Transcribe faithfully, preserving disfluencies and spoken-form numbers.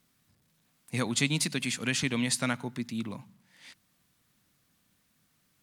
Jeho učedníci totiž odešli do města nakoupit jídlo.